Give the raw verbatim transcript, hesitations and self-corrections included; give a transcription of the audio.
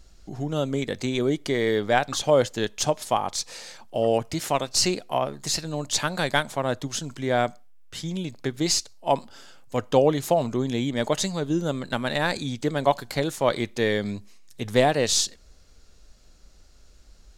hundrede meter, det er jo ikke øh, verdens højeste topfart, og det får dig til, og det sætter nogle tanker i gang for dig, at du sådan bliver pinligt bevidst om, hvor dårlig form du egentlig er i. Men jeg kan godt tænke mig at vide, når man, når man er i det, man godt kan kalde for et, øh, et hverdags